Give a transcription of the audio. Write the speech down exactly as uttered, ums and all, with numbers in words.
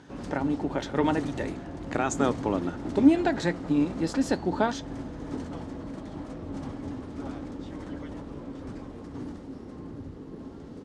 Správný kuchař. Romane, vítej. Krásné odpoledne. To mě jen tak řekni, jestli se kuchař...